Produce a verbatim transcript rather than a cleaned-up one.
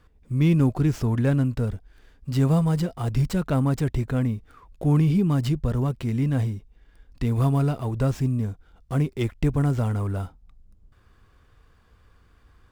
मी नोकरी सोडल्यानंतर जेव्हा माझ्या आधीच्या कामाच्या ठिकाणी कोणीही माझी पर्वा केली नाही तेव्हा मला औदासिन्य आणि एकटेपणा जाणवला.